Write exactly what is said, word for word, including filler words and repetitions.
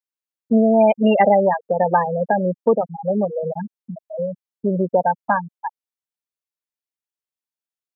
มีมีอะไรอยากจะระบายไหมตอนนี้พูดออกมาได้หมดเลยนะยินดีจะรับฟังค่ะ